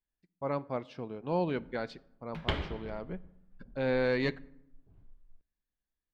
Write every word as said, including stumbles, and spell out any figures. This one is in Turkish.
Paramparça oluyor. Ne oluyor bu gerçek paramparça oluyor abi? Ee, yak-